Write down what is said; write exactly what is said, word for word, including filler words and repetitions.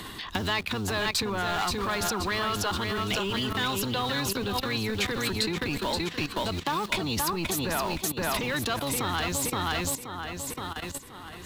Uh, that comes out that to comes uh, a, a price around one hundred eighty thousand dollars for the three-year trip for two people. Two people. The balcony, balcony suites, though, they're double size. size, size, size, size.